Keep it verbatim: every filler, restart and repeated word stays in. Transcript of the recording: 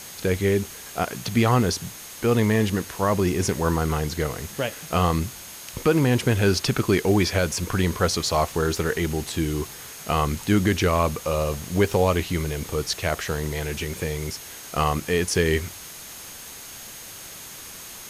decade. Uh, to be honest, building management probably isn't where my mind's going. Right. Um, building management has typically always had some pretty impressive softwares that are able to um, do a good job of, with a lot of human inputs, capturing, managing things. Um, it's a